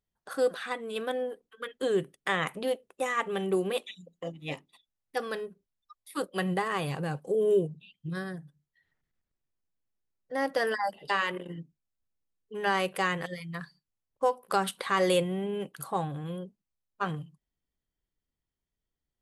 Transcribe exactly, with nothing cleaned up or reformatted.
คือพันธุ์นี้มันมันอืดอาดยืดยาดมันดูไม่เอาเลยอ่ะแต่มันฝึกมันได้อ่ะแบบอู้เก่งมากน่าจะรายการรายการอะไรนะพวก Got Talent ของฝั่ง